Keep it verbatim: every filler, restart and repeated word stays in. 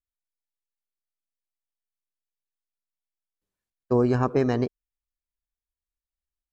तो यहाँ पे मैंने